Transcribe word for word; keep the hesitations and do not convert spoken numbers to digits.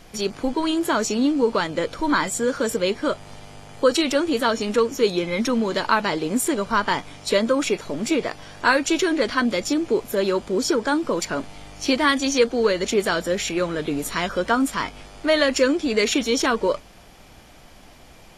及蒲公英造型英国馆的托马斯·赫斯维克。火炬整体造型中最引人注目的二百零四个花瓣全都是铜制的，而支撑着它们的茎部则由不锈钢构成。其他机械部位的制造则使用了铝材和钢材。为了整体的视觉效果，